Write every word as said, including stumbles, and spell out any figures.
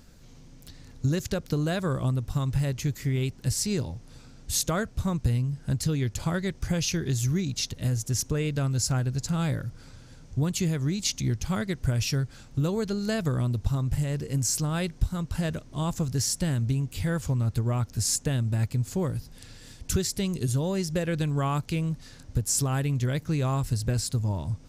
Lift up the lever on the pump head to create a seal. Start pumping until your target pressure is reached as displayed on the side of the tire. Once you have reached your target pressure, lower the lever on the pump head and slide pump head off of the stem, being careful not to rock the stem back and forth. Twisting is always better than rocking, but sliding directly off is best of all.